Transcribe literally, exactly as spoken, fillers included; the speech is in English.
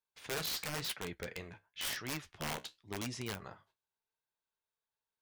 First skyscraper in Shreveport, Louisiana.